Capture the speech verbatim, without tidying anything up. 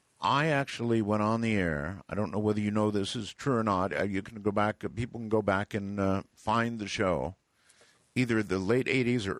I actually went on the air. I don't know whether you know this is true or not. Uh, you can go back. Uh, people can go back and uh, find the show, either the late eighties or